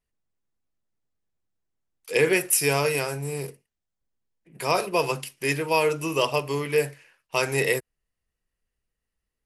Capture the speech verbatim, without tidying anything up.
Evet ya, yani galiba vakitleri vardı daha böyle, hani